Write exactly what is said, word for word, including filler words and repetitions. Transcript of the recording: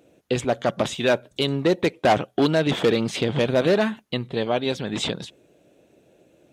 es la capacidad en detectar una diferencia verdadera entre varias mediciones.